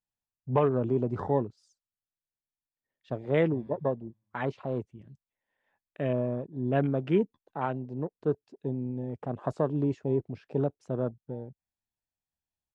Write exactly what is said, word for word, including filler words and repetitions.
برّه الليلة دي خالص. شغّال إمم. وباقبض وعايش حياتي يعني. آآ لمّا جيت عند نقطة إن كان حصل لي شوية مشكلة بسبب